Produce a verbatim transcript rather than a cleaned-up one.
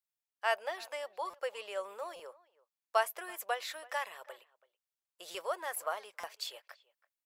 Однажды Бог повелел Ною построить большой корабль. Его назвали Ковчег.